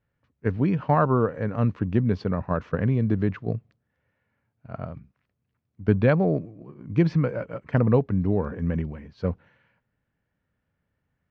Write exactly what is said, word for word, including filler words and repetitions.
If we harbor an unforgiveness in our heart for any individual, um, the devil gives him a, a kind of an open door in many ways. So